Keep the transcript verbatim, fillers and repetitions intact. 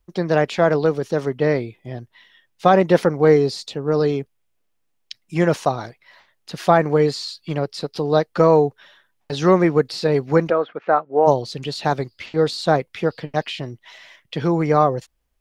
something that I try to live with every day, and finding different ways to really unify, to find ways, you know, to, to let go, as Rumi would say, windows without walls, and just having pure sight, pure connection to who we are with